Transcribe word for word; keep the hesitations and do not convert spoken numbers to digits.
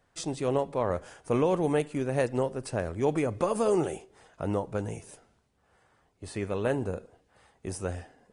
You'll not borrow. The Lord will make you the head, not the tail. You'll be above only and not beneath. You see, the lender is the